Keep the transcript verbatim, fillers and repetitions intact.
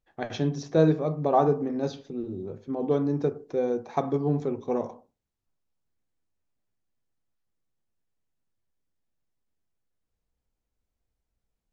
عشان تستهدف اكبر عدد من الناس في ال- في موضوع ان انت ت- تحببهم في القراءة.